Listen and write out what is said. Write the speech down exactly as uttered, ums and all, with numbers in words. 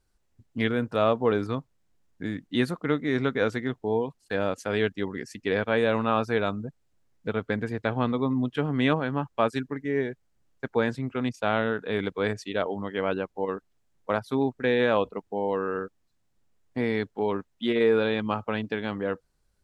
ir de entrada por eso. Y y eso creo que es lo que hace que el juego sea, sea divertido, porque si quieres raidar una base grande, de repente si estás jugando con muchos amigos es más fácil porque se pueden sincronizar, eh, le puedes decir a uno que vaya por, por azufre, a otro por, eh, por piedra y demás para intercambiar